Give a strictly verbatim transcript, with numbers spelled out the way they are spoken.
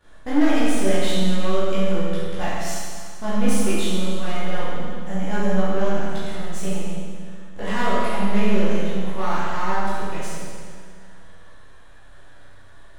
When the installation in the Royal Invalid took place, my Miss Beecham was away in Melbourne, and the other not well enough to come and see me, but Howard came regularly to inquire how I was progressing.